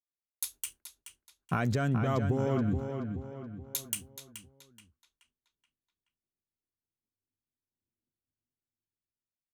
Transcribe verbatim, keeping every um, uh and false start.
Ajá ń gbá bọ́ọ̀lù.